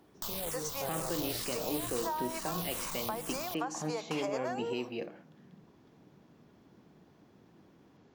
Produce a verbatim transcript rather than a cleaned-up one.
Companies can also, to some extent, dictate consumer behavior.